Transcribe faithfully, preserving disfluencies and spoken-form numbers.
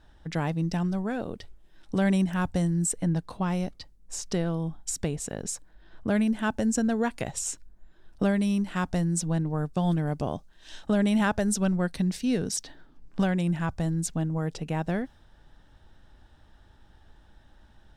driving down the road. Learning happens in the quiet, still spaces. Learning happens in the ruckus. Learning happens when we're vulnerable. Learning happens when we're confused. Learning happens when we're together.